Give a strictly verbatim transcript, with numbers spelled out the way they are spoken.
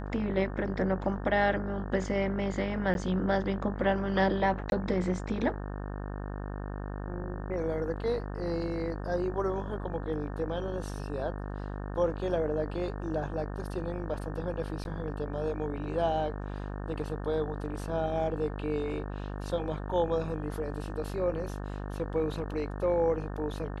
factible de pronto no comprarme un P C de mesa y demás, y más bien comprarme una laptop de ese estilo? Mm, Mira, la verdad que eh, ahí volvemos a como que el tema de la necesidad, porque la verdad que las lácteos tienen bastantes beneficios en el tema de movilidad, de que se pueden utilizar, de que son más cómodas en diferentes situaciones, se puede usar proyector, se puede usar